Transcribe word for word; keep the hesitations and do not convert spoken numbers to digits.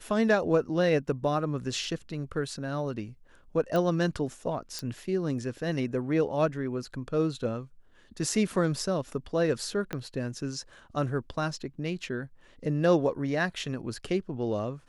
Find out what lay at the bottom of this shifting personality, what elemental thoughts and feelings, if any, the real Audrey was composed of, to see for himself the play of circumstances on her plastic nature and know what reaction it was capable of,